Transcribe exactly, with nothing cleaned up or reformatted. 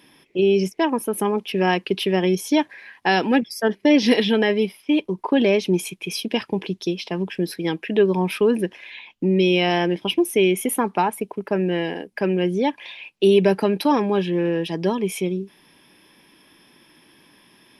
Et j'espère hein, sincèrement que tu vas, que tu vas réussir. Euh, moi, du solfège, j'en avais fait au collège, mais c'était super compliqué. Je t'avoue que je me souviens plus de grand-chose. Mais, euh, mais franchement, c'est, c'est sympa, c'est cool comme, euh, comme loisir. Et bah, comme toi, hein, moi, je, j'adore les séries.